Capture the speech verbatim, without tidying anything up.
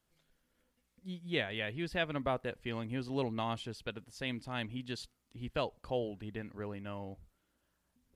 Yeah, yeah, he was having about that feeling. He was a little nauseous, but at the same time, he just he felt cold. He didn't really know